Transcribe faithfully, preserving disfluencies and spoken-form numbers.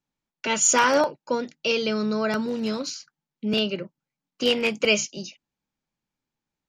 Casado con Eleonora Muñoz Negro, tiene tres hijas.